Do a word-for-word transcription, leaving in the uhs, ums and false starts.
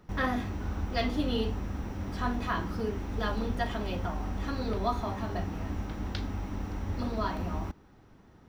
อ่ะงั้นทีนี้คำถามคือแล้วมึงจะทำไงต่อถ้ามึงรู้ว่าเขาทำแบบนี้มึงไหวเหรอ